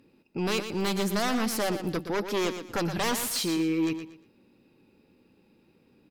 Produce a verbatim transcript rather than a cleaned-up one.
Ми не дізнаємося, допоки Конгрес чи